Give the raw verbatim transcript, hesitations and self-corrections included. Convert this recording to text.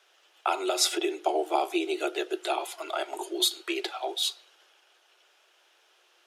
Anlass für den Bau war weniger der Bedarf an einem großen Bethaus.